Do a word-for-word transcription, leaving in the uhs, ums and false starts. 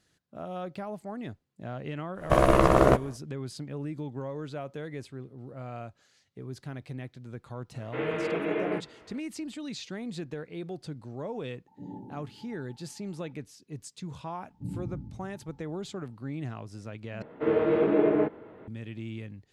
uh, California. Uh, in our, our there was there was some illegal growers out there. I guess re, uh, it was kind of connected to the cartel and stuff like that. Which to me, it seems really strange that they're able to grow it out here. It just seems like it's it's too hot for the plants. But they were sort of greenhouses, I guess. Humidity and